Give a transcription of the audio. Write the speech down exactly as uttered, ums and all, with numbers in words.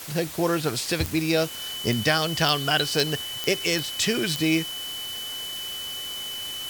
headquarters of Civic Media in downtown Madison. It is Tuesday,